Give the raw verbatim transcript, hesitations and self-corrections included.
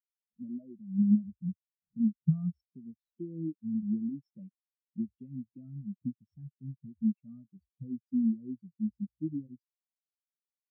the lowdown on everything, from the cast to the story and release date, with James Gunn and Peter Safran taking charge as co-C E Os of D C Studios.